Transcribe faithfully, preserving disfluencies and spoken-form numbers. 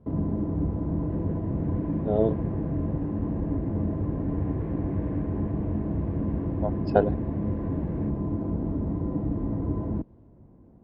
آه. آه، سلام.